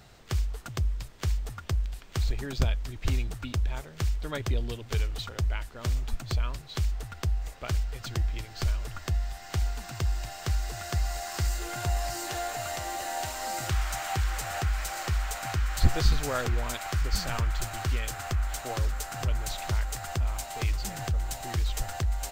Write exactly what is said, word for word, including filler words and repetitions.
So here's that repeating beat pattern. There might be a little bit of sort of background sounds, but it's a repeating sound. So this is where I want the sound to begin for when this track uh, fades in from the previous track.